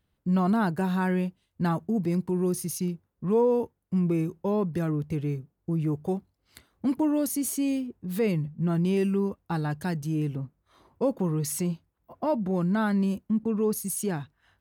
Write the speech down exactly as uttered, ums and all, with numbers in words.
nọ na-agagharị na ubi mkpụrụ osisi ruo mgbe ọ bịarutere ụyọkọ. Mkpụrụ osisi vaịn nọ n'elu alaka dị elu. O kwuru sị, ọ bụ naanị mkpụrụ osisi a